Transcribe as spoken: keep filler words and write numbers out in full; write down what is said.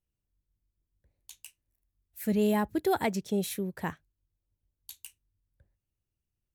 Fure ya fito a jikin shuka.